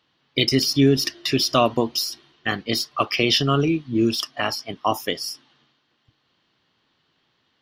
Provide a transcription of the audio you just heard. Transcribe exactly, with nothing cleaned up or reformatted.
It is used to store books, and is occasionally used as an office.